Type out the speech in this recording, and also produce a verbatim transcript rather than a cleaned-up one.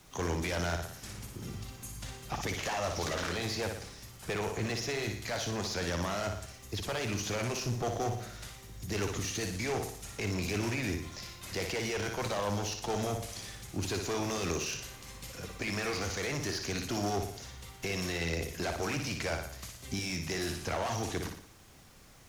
colombiana afectada por la violencia, pero en este caso nuestra llamada es para ilustrarnos un poco de lo que usted vio en Miguel Uribe, ya que ayer recordábamos cómo usted fue uno de los primeros referentes que él tuvo en eh, la política y del trabajo que